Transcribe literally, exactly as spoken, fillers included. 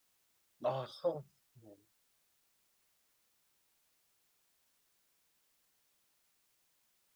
ああ、そうですね。